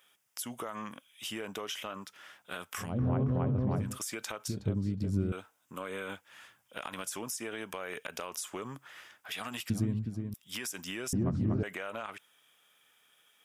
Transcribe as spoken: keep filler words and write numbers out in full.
Zugang hier in Deutschland äh, Prime interessiert hat. Irgendwie diese neue äh, Animationsserie bei Adult Swim. Habe ich auch noch nicht gesehen. gesehen. Years and Years. Mag ich sehr gerne. Habe ich